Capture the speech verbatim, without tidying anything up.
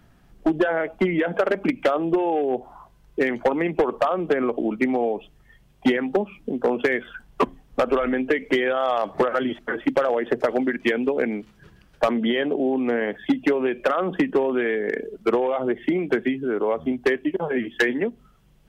cuya actividad está replicando en forma importante en los últimos tiempos. Entonces, naturalmente queda por analizar si Paraguay se está convirtiendo en también un eh, sitio de tránsito de drogas de síntesis, de drogas sintéticas, de diseño,